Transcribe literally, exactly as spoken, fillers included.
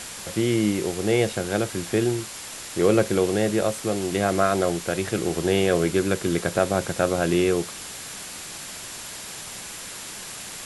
في أغنية شغالة في الفيلم، يقول لك الأغنية دي أصلا ليها معنى وتاريخ الأغنية، ويجيب لك اللي كتبها كتبها ليه.